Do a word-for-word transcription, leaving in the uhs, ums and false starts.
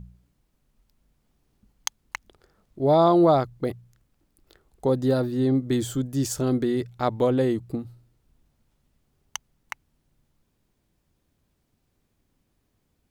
Wa wakpe kodia vie besu disan be abole ikun.